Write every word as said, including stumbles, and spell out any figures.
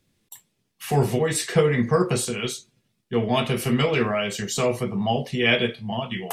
For voice coding purposes, you'll want to familiarize yourself with the multi-edit module.